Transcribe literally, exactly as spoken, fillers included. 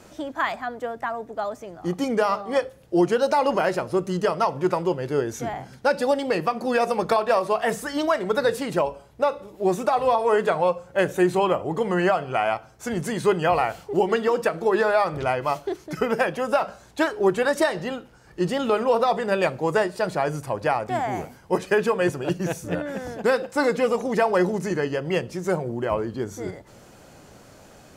T 派他们就大陆不高兴了。一定的啊，嗯、因为我觉得大陆本来想说低调，那我们就当做没这回事。那结果你美方故意要这么高调说，哎、欸，是因为你们这个气球，那我是大陆啊，我也讲说，哎、欸，谁说的？我根本没要你来啊，是你自己说你要来，我们有讲过要让你来吗？对不对？就是这样，就我觉得现在已经。已经沦落到变成两国在像小孩子吵架的地步了，我觉得就没什么意思了。那这个就是互相维护自己的颜面，其实很无聊的一件事。